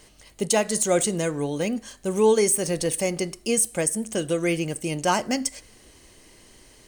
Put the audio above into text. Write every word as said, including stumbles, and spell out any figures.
The judges wrote in their ruling, the rule is that a defendant is present for the reading of the indictment